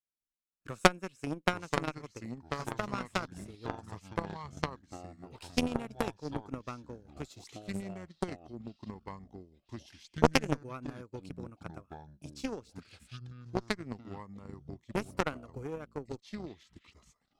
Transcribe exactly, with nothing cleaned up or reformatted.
ロサンゼルスインターナショナルホテルカスタマーサービスへようこそ。お聞きになりたい項目の番号をプッシュしてください。ホテルのご案内をご希望の方はいちを押してください。レストランのご予約をご希望